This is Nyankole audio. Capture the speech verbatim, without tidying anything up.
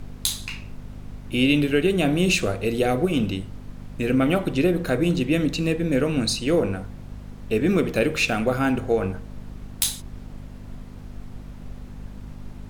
Irindiro ry'enyamaishwa erya Bwindi nirimanywa kugira ebika bingi by'emiti n'ebimera omu nsi yoona, ebimwe bitari kushangwa ahandi hoona.